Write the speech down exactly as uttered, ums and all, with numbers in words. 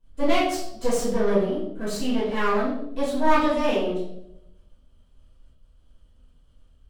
The next disability, proceeded Allen, is want of aid.